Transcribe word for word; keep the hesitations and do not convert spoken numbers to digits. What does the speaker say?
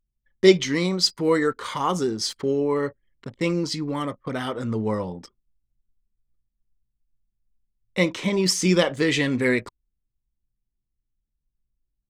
Big dreams for your causes, for the things you wanna put out in the world. And can you see that vision very